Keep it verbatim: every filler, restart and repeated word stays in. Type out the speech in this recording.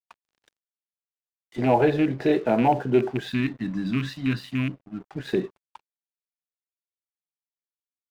Il en résultait un manque de poussée et des oscillations de poussée.